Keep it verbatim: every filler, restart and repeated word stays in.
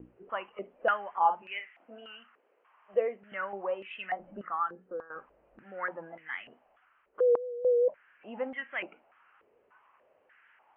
like, it's so obvious to me. There's no way she meant to be gone for more than the night. Even just, like,